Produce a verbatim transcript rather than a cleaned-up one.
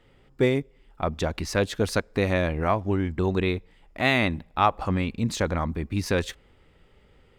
पे आप जाके सर्च कर सकते हैं राहुल डोगरे, एंड आप हमें इंस्टाग्राम पे भी सर्च